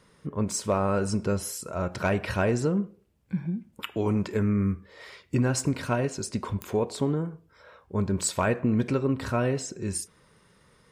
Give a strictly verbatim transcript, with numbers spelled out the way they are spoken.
Und zwar sind das äh, drei Kreise. Mhm. Und im innersten Kreis ist die Komfortzone und im zweiten mittleren Kreis ist